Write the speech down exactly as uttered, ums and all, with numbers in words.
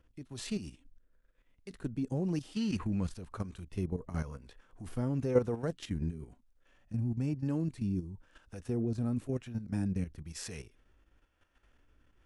It was he. It could be only he who must have come to Tabor Island, who found there the wretch you knew, and who made known to you that there was an unfortunate man there to be saved.